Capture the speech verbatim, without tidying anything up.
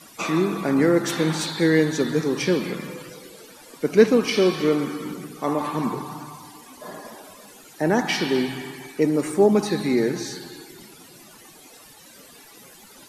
you and your experience of little children. But little children are not humble. And actually, in the formative years,